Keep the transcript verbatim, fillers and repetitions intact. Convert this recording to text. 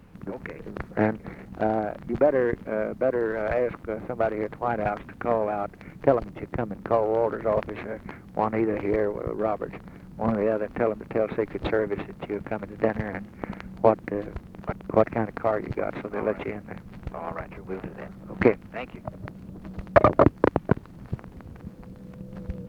Okay. And uh, you better uh, better uh, ask uh, somebody here at the White House to call out, tell them that you come and call Walter's office, or Juanita here, or Roberts, one or the other, and tell them to tell Secret Service that you're coming to dinner and what uh, what, what kind of car you got, so they'll All let right. you in there. All right, sure, we'll do that. Okay. Thank you.